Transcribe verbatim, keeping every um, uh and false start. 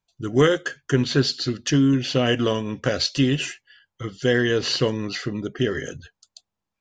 The work consists of two side-long pastiches of various songs from the period.